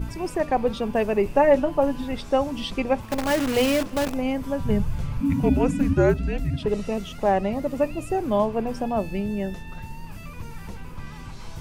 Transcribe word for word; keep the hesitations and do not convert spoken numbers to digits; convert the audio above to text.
Se você acaba de jantar e vai deitar, ele não faz a digestão, diz que ele vai ficando mais lento, mais lento, mais lento. E como essa idade, né, amiga? Chegando perto dos quarenta, apesar que você é nova, né? Você é novinha.